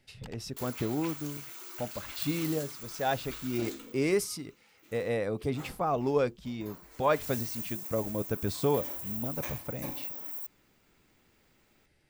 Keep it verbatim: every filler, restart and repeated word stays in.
esse conteúdo, compartilha. Se você acha que esse, é, é, o que a gente falou aqui pode fazer sentido para alguma outra pessoa, manda para frente.